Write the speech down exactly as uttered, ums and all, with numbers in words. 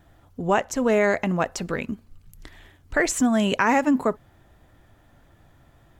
what to wear and what to bring. Personally, I have incorporated